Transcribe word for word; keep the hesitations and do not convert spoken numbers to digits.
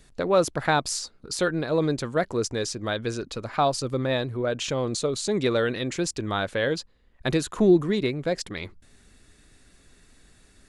There was, perhaps, a certain element of recklessness in my visit to the house of a man who had shown so singular an interest in my affairs, and his cool greeting vexed me.